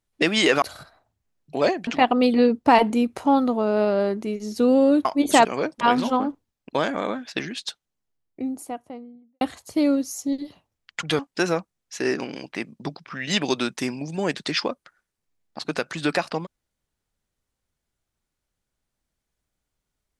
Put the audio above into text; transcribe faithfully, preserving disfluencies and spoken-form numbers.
Mais oui, eh ben, ouais, dis-moi. Permet de pas dépendre euh, des autres. Ah, Oui, ça c'est- apporte ouais, de par exemple, ouais. l'argent, Ouais, ouais, ouais, c'est juste. une certaine liberté aussi. Tout à fait, c'est ça. C'est, on, t'es beaucoup plus libre de tes mouvements et de tes choix. Parce que t'as plus de cartes en main.